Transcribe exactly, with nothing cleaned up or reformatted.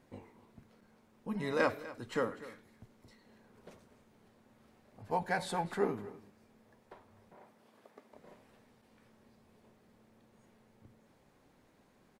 when you left the church. Folks, that's so true.